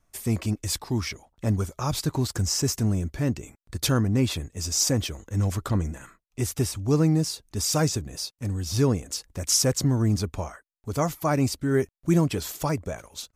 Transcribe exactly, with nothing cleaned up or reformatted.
Thinking is crucial, and with obstacles consistently impending, determination is essential in overcoming them. It's this willingness, decisiveness, and resilience that sets Marines apart. With our fighting spirit, we don't just fight battles,